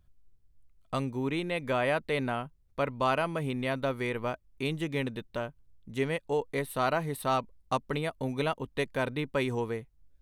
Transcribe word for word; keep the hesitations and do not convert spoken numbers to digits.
ਅੰਗੂਰੀ ਨੇ ਗਾਇਆ ਤੇ ਨਾ, ਪਰ ਬਾਰਾਂ ਮਹੀਨਿਆਂ ਦਾ ਵੇਰਵਾ ਇੰਜ ਗਿਣ ਦਿੱਤਾ, ਜਿਵੇਂ ਉਹ ਇਹ ਸਾਰਾ ਹਿਸਾਬ ਆਪਣੀਆਂ ਉਂਗਲਾਂ ਉੱਤੇ ਕਰਦੀ ਪਈ ਹੋਵੇ.